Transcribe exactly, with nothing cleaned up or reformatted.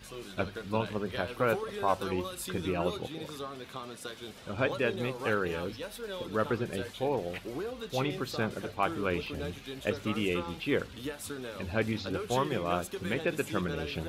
As long as within cash credits, the property could be eligible for. The H U D designates areas that represent a total twenty percent of the population as D D As each year, and H U D uses a formula to make that determination